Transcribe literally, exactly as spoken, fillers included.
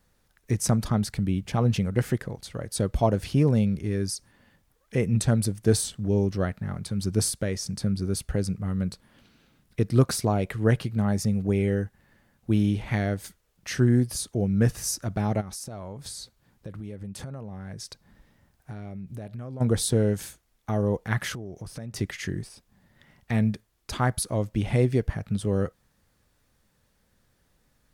it sometimes can be challenging or difficult, right? So part of healing is, in terms of this world right now, in terms of this space, in terms of this present moment, it looks like recognizing where we have truths or myths about ourselves that we have internalized um, that no longer serve our actual authentic truth, and types of behavior patterns or